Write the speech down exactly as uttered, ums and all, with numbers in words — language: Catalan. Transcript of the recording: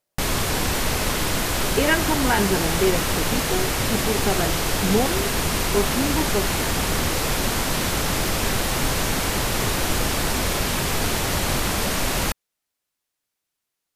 Eren semblants a banderes petites i portaven mons o símbols dels camps.